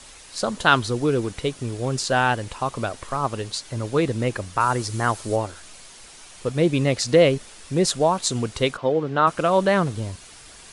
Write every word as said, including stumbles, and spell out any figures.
Sometimes the widow would take me one side and talk about Providence in a way to make a body's mouth water. But maybe next day, Miss Watson would take hold and knock it all down again.